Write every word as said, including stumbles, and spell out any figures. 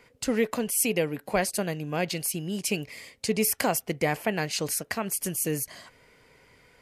to reconsider request on an emergency meeting to discuss the dire financial circumstances